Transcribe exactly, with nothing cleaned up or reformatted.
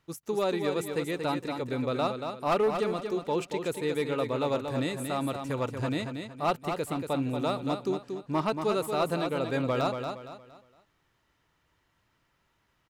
ಉಸ್ತುವಾರಿ ವ್ಯವಸ್ಥೆಗೆ ತಾಂತ್ರಿಕ ಬೆಂಬಲ, ಆರೋಗ್ಯ ಮತ್ತು ಪೌಷ್ಟಿಕ ಸೇವೆಗಳ ಬಲವರ್ಧನೆ, ಸಾಮರ್ಥ್ಯವರ್ಧನೆ, ಆರ್ಥಿಕ ಸಂಪನ್ಮೂಲ ಮತ್ತು ಮಹತ್ವದ ಸಾಧನಗಳ ಬೆಂಬಲ,